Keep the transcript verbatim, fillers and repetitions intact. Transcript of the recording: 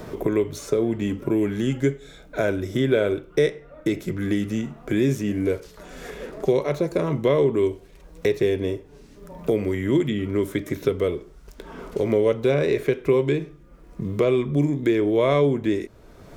club Saudi Pro League Al Hilal e équipe leydi Brésil ko attaquant bawɗo etene omo yooɗi no fitirta bal omo wadda e fettoɓe bal ɓurɓe wawde